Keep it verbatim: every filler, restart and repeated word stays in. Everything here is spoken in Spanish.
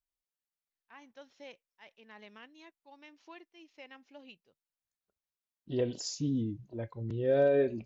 Ah, entonces a- en Alemania comen fuerte y cenan flojito. Y el sí, la comida del